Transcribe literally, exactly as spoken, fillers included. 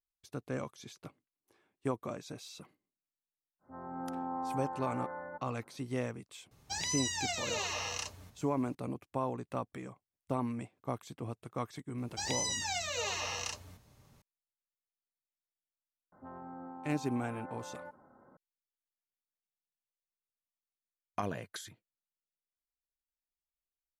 teoksista jokaisessa. Svetlana Aleksijevits, Sinkkipojat, suomentanut Pauli Tapio, tammi kaksituhattakaksikymmentäkolme. Ensimmäinen osa. Aleksi.